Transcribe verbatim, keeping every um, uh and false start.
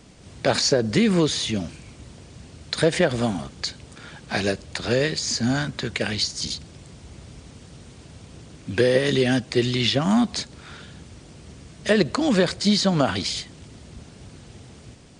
Par sa dévotion très fervente à la très sainte Eucharistie, belle et intelligente, elle convertit son mari.